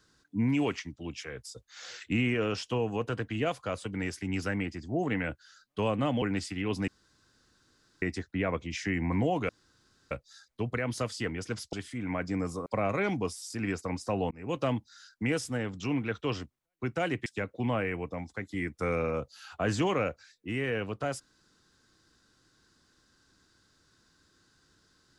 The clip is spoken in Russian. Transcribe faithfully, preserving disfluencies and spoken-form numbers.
не очень получается. И что вот эта пиявка, особенно если не заметить вовремя, то она больно серьезная. Этих пиявок еще и много, то прям совсем. Если вспомнить фильм один из про Рэмбо с Сильвестром Сталлоне, его там местные в джунглях тоже пытали, окуная его там в какие-то озера и вытаскивали